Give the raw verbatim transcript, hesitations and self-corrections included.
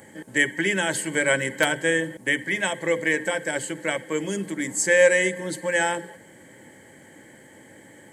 deplina suveranitate, deplina proprietate asupra pământului țărei, cum spunea,